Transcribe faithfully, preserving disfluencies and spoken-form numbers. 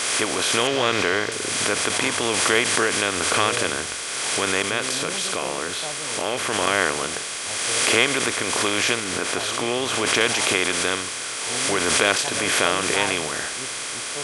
It was no wonder that the people of Great Britain and the continent, when they met such scholars, all from Ireland, came to the conclusion that the schools which educated them were the best to be found anywhere.